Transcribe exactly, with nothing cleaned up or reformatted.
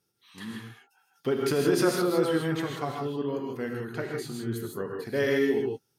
But uh, this episode, as we mentioned, we'll talk a little bit about Vancouver Titans, some news that broke today. We'll